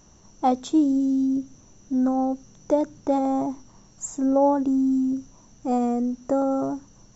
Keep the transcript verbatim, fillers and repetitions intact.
Achi nodded slowly, and the